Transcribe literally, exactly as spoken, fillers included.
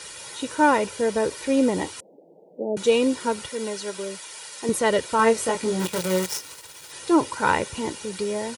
She cried for about three minutes, while Jane hugged her miserably and said at five-second intervals, "Don't cry, Panther dear.